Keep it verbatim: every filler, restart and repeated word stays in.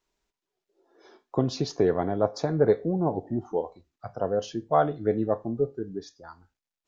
Consisteva nell'accendere uno o più fuochi, attraverso i quali veniva condotto il bestiame.